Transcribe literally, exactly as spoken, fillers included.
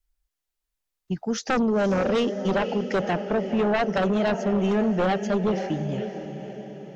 Ikusten duen horri irakurketa propio bat gaineratzen dion behatzaile fina.